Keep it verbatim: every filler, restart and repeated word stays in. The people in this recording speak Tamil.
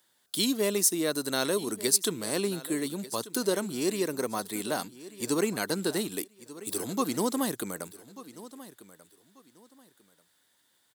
கீ வேலை செய்யாததுனால ஒரு கெஸ்ட் மேலையும் கீழையும் பத்து தரம் ஏறி இறங்குற மாதிரி எல்லாம் இதுவரை நடந்ததே இல்லை. இது ரொம்ப வினோதமா இருக்கு மேடம். ரொம்ப வினோதமா இருக்கு மேடம்.